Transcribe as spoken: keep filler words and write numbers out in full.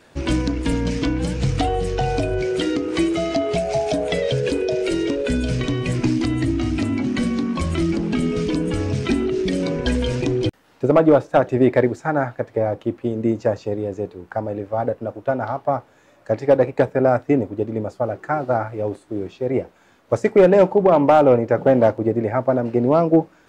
Mtazamaji wa Star T V, karibu sana katika kipindi cha sheria zetu. Kama ilivyo ada, tunakutana hapa katika dakika thelathini kujadili masuala kadha ya usuyo sheria. Kwa siku ya leo kubwa ambalo nitakwenda kujadili hapa na mgeni wangu